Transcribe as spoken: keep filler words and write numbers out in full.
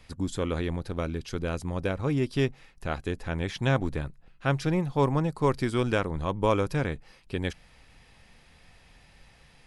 گوساله‌های متولد شده از مادرهایی که تحت تنش نبودن. همچنین هورمون کورتیزول در اونها بالاتره که نش...